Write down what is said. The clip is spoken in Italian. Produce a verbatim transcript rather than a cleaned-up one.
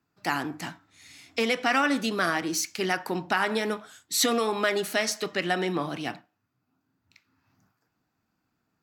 ottanta e le parole di Maris che l'accompagnano sono un manifesto per la memoria.